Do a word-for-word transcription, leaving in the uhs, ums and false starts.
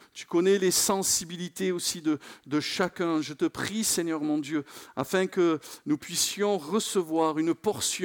Tu connais les sensibilités aussi de, de chacun. Je te prie, Seigneur mon Dieu, afin que nous puissions recevoir une portion